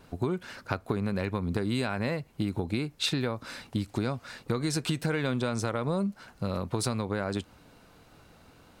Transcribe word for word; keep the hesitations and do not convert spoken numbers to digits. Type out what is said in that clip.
곡을 갖고 있는 앨범인데 이 안에 이 곡이 실려 있고요. 여기서 기타를 연주한 사람은 어, 보사노바의 아주